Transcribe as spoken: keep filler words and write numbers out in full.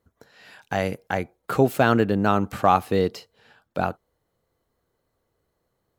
I, I co-founded a nonprofit about